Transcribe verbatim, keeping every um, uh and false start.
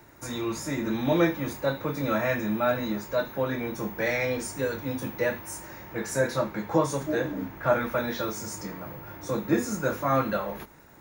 You'll see the moment you start putting your hands in money, you start falling into banks, into debts, et cetera, because of the current financial system now. So this is the founder of